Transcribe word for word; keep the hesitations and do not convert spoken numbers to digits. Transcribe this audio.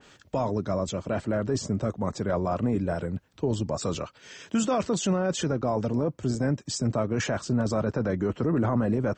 Bağlı qalacaq rəflərdə istintaq materiallarını illərin tozu basacaq. Düzdür, artıq cinayət işi də qaldırılıb, prezident istintaqı şəxsi nəzarətə də götürüb, İlham Əliyev